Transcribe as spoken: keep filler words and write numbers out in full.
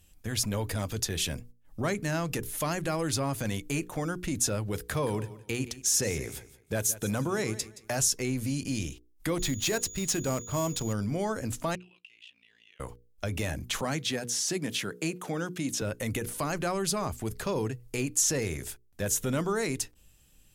There's no competition. Right now, get five dollars off any eight-corner pizza with code eight save. That's the number eight, S A V E. Go to jets pizza dot com to learn more and find a location near you. Again, try Jet's signature eight-corner pizza and get five dollars off with code eight save. That's the number eight,